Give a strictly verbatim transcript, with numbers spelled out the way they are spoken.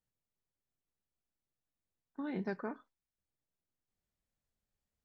Oui, d'accord.